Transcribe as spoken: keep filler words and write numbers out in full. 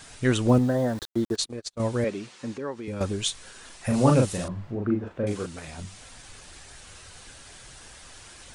There's one man to be dismissed already, and there will be others, and one of them will be the favored man.